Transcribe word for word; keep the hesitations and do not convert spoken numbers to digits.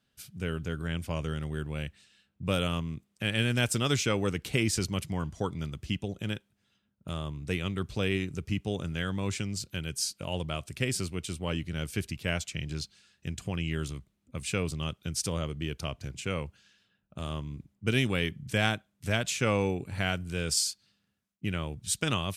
their their grandfather in a weird way. But um, and and that's another show where the case is much more important than the people in it. Um, they underplay the people and their emotions, and it's all about the cases, which is why you can have fifty cast changes in twenty years of, of shows and not and still have it be a top ten show. Um, but anyway, that that show had this, you know, spinoff